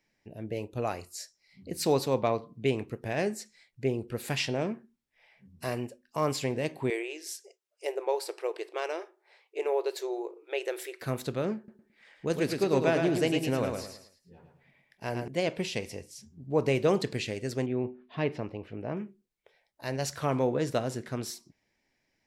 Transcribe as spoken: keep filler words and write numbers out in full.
and being polite. It's also about being prepared, being professional, and answering their queries in the most appropriate manner in order to make them feel comfortable. Whether it's good or bad news, they need to know it. And they appreciate it. What they don't appreciate is when you hide something from them. And as karma always does, it comes